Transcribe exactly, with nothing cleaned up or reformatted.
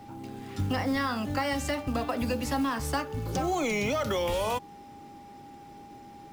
Nggak nyangka ya, Chef, Bapak juga bisa masak. Oh iya dong.